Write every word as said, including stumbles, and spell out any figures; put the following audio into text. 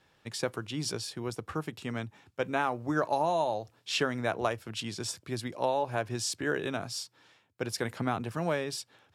except for Jesus, who was the perfect human. But now we're all sharing that life of Jesus because we all have his Spirit in us. But it's going to come out in different ways.